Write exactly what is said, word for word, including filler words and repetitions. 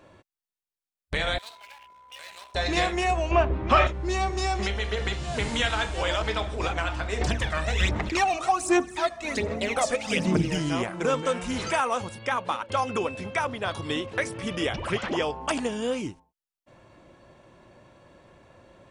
มีอะไรเมียเมียผมอะเฮ้ยเมียเมียมีมีมีมีเมียนายป่วยแล้วไม่ต้องพูดละงานทางนี้ฉันจัดการให้เองเมียผมเข้าซื้อแพ็กเกจเองก็แพ็กเกจมันดีอะเริ่มต้นที่เก้าร้อยหกสิบเก้าบาทจองด่วนถึงเก้ามีนาคมนี้ Expedia คลิกเดียวไปเลย